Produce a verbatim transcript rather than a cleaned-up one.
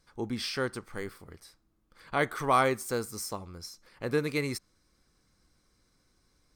will be sure to pray for it. I cried, says the psalmist. And then again he